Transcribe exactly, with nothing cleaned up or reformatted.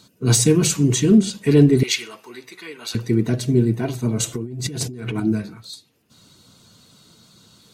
Les seves funcions eren dirigir la política i les activitats militars de les províncies neerlandeses.